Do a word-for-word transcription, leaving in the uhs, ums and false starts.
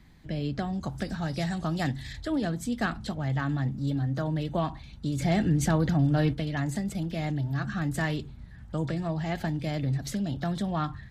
被當局迫害嘅香港人將會有資格作為難民移民到美國，而且唔受同類避難申請嘅名額限制。魯比奧喺一份嘅聯合聲明當中話，